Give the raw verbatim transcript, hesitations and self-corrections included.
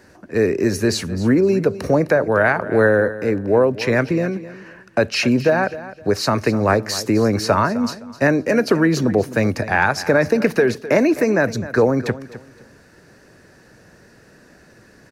Is this really the point that we're at, where a world champion achieved that with something like stealing signs? And and it's a reasonable thing to ask. And I think if there's anything that's going to